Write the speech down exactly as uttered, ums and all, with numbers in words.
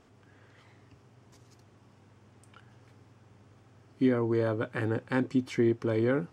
Here we have an M P three player